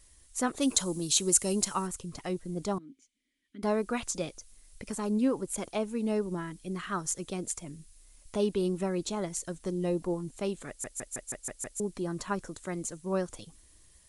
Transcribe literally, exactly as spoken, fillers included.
Something told me she was going to ask him to open the dance, and I regretted it because I knew it would set every nobleman in the house against him, they being very jealous of the low-born favourites, called the untitled friends of royalty.